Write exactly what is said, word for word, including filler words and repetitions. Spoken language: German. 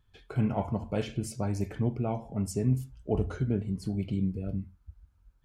Können auch noch beispielsweise Knoblauch und Senf oder Kümmel hinzugegeben werden.